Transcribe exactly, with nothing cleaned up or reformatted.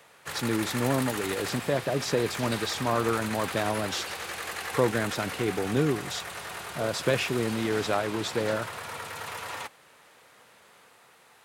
News normally is. In fact, I'd say it's one of the smarter and more balanced programs on cable news, uh, especially in the years I was there.